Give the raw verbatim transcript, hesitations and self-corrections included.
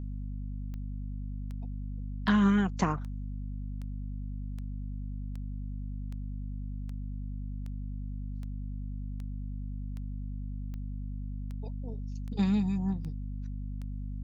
Ah, tá. Hum.